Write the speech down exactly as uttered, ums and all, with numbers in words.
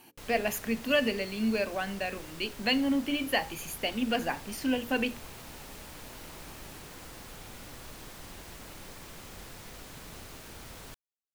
Per la scrittura delle lingue Rwanda-Rundi vengono utilizzati sistemi basati sull'alfabetismo.